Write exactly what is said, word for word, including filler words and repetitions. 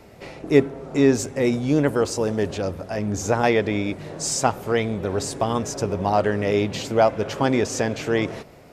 It is a universal image of anxiety, suffering, the response to the modern age throughout the twentieth century.